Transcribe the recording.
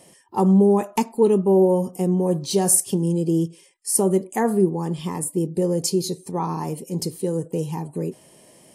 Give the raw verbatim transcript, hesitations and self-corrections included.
a more equitable and more just community so that everyone has the ability to thrive and to feel that they have great